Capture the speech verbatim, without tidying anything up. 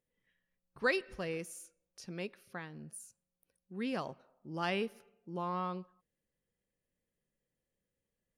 Great place to make friends. Real, lifelong